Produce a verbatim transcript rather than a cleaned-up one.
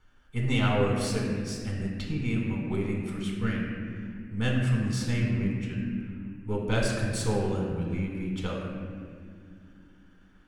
In the hour of sickness and the tedium of waiting for spring, men from the same region will best console and relieve each other.